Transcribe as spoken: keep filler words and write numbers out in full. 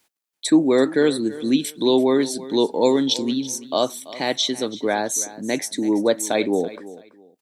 Two workers with leaf blowers blow orange leaves off patches of grass next to a wet sidewalk.